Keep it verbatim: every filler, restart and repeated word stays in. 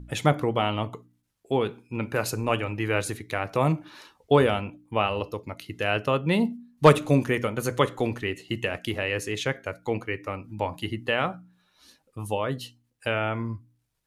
és megpróbálnak persze nagyon diverzifikáltan olyan vállalatoknak hitelt adni, vagy konkrétan, ezek vagy konkrét hitelkihelyezések, tehát konkrétan banki hitel, vagy um,